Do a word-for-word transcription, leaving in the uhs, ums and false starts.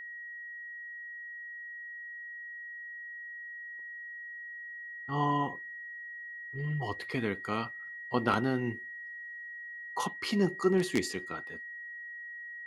어, 음, 어떻게 될까? 어, 나는 커피는 끊을 수 있을 것 같아.